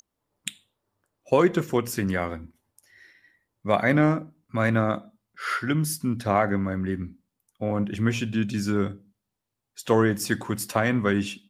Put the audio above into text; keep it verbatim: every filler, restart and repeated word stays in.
Heute vor zehn Jahren war einer meiner schlimmsten Tage in meinem Leben. Und ich möchte dir diese Story jetzt hier kurz teilen, weil ich